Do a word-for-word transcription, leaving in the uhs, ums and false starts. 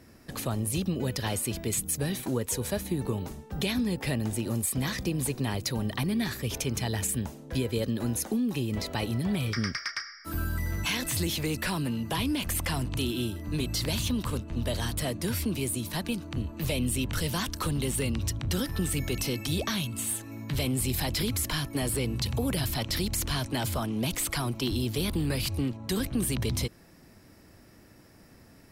Von sieben Uhr dreißig bis zwölf Uhr zur Verfügung. Gerne können Sie uns nach dem Signalton eine Nachricht hinterlassen. Wir werden uns umgehend bei Ihnen melden. Herzlich willkommen bei maxcount punkt de. Mit welchem Kundenberater dürfen wir Sie verbinden? Wenn Sie Privatkunde sind, drücken Sie bitte die eins. Wenn Sie Vertriebspartner sind oder Vertriebspartner von maxcount punkt de werden möchten, drücken Sie bitte